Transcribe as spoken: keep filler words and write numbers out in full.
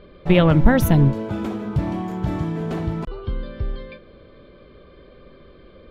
feel in person.